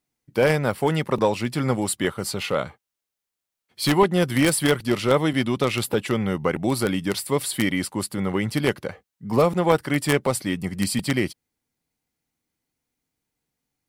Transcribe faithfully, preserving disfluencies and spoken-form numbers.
Китая на фоне продолжительного успеха США. Сегодня две сверхдержавы ведут ожесточенную борьбу за лидерство в сфере искусственного интеллекта, главного открытия последних десятилетий.